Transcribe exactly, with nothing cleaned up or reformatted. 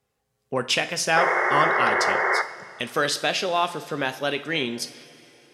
or check us out on iTunes. And for a special offer from Athletic Greens,